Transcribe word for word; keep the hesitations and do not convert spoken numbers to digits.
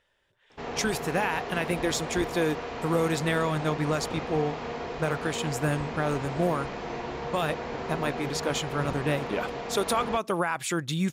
truth to that, and I think there's some truth to the road is narrow and there'll be less people that are Christians than rather than more, but that might be a discussion for another day. Yeah. So talk about the rapture. Do you